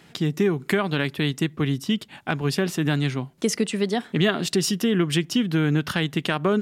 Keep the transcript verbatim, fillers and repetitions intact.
qui était au cœur de l'actualité politique à Bruxelles ces derniers jours. Qu'est-ce que tu veux dire ? Eh bien, je t'ai cité l'objectif de neutralité carbone